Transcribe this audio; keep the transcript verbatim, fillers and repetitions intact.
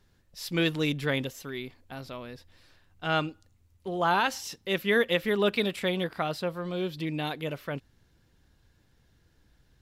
Smoothly drained a three, as always. Um, last, if you're if you're looking to train your crossover moves, do not get a French.